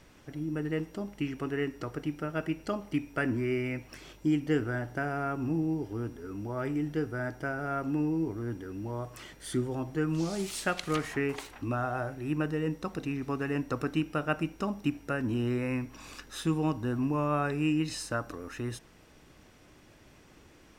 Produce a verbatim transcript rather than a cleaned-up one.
Prima de temps, petit pas de temps, petit parapluie, petit panier. Il devint amoureux de moi, il devint amoureux de moi. Souvent de moi il s'approchait. Marie-Madeleine, ton petit Madeleine, ton petit parapluie, ton petit panier. Souvent de moi il s'approchait.